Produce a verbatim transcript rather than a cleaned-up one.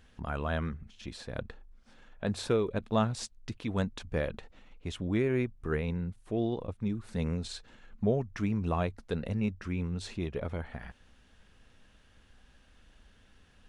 "My lamb," she said. And so at last Dickie went to bed, his weary brain full of new things, more dream-like than any dreams he had ever had.